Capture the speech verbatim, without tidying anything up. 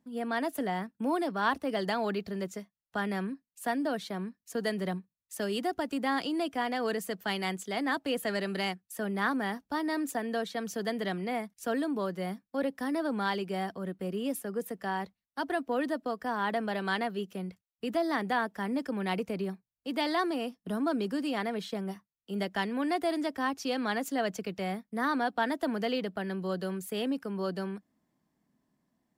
என் மனசுல மூணு வார்த்தைகள் தான் ஓடிட்டு இருந்துச்சு. பணம், சந்தோஷம், சுதந்திரம். சோ இத பத்தி தான் இன்னைக்கான ஒரு சிப் ஃபைனான்ஸ்ல நான் பேச விரும்புறேன். சோ நாம பணம், சந்தோஷம், சுதந்திரம்னு சொல்லும் போது ஒரு கனவு மாளிகை, ஒரு பெரிய சொகுசு கார், அப்புறம் பொழுதுபோக்க ஆடம்பரமான வீக்கெண்ட், இதெல்லாம் தான் கண்ணுக்கு முன்னாடி தெரியும். இதெல்லாமே ரொம்ப மிகுதியான விஷயங்க. இந்த கண் முன்ன தெரிஞ்ச காட்சிய மனசுல வச்சுக்கிட்டு நாம பணத்தை முதலீடு பண்ணும் போதும் சேமிக்கும் போதும்